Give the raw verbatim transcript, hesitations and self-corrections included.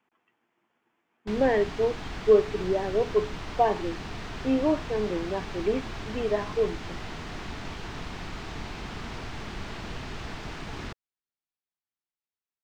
Marcus fue criado por sus padres y gozan de una feliz vida juntos.